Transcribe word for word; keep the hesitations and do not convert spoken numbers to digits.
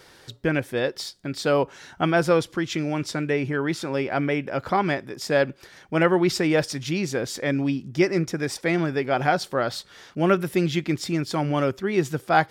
benefits. And so um, as I was preaching one Sunday here recently, I made a comment that said, whenever we say yes to Jesus and we get into this family that God has for us, one of the things you can see in Psalm one oh three is the fact